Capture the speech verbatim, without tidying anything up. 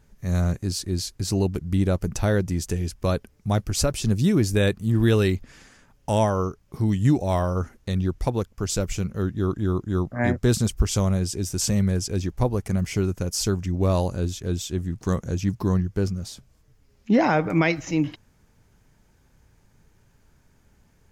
uh, is, is, is a little bit beat up and tired these days. But my perception of you is that you really are who you are, and your public perception or your your your, right. your business persona is, is the same as, as your public, and I'm sure that that's served you well as as if you've grown as you've grown your business. Yeah, it might seem